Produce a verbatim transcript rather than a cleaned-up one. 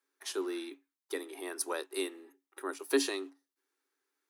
actually getting your hands wet in commercial fishing,